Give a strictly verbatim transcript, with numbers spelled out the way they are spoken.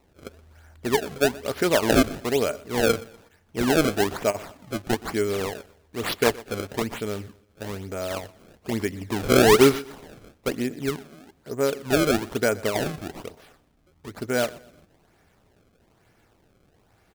I feel like lawyers for all that. Yeah, you want to do stuff that gets your respect and attention and, and uh, things that you deserve, but you, you, but really it's about dying to yourself. It's about